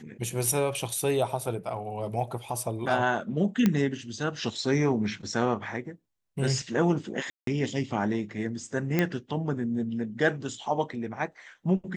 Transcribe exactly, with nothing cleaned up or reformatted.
مش بسبب شخصية حصلت او موقف حصل او. فممكن هي مش بسبب شخصية ومش بسبب حاجة، بس مم. في الأول وفي الآخر هي خايفة عليك، هي مستنية تطمن إن إن بجد أصحابك اللي معاك ممكن